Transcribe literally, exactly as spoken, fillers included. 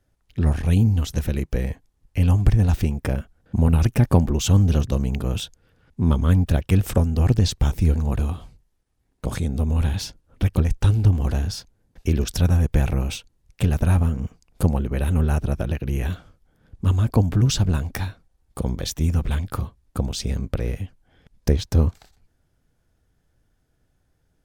los reinos de Felipe, el hombre de la finca, monarca con blusón de los domingos, mamá entre aquel frondor de espacio en oro, cogiendo moras, recolectando moras, ilustrada de perros que ladraban como el verano ladra de alegría, mamá con blusa blanca, con vestido blanco, como siempre. Texto